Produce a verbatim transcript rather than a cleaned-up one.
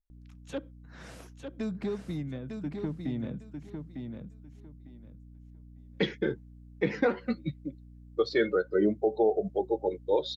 ¿Tú qué opinas? ¿Tú qué opinas? ¿Tú qué opinas? ¿Tú qué opinas? Lo siento, estoy un poco, un poco con tos.